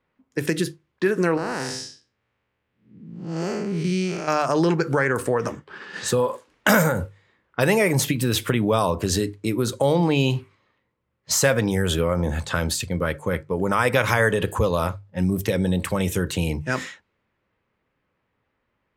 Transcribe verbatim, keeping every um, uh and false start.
if they just did it in their lives, uh, a little bit brighter for them. So I think I can speak to this pretty well because it, it was only seven years ago. I mean, that time's ticking by quick. But when I got hired at Aquila and moved to Edmonton in twenty thirteen, yep.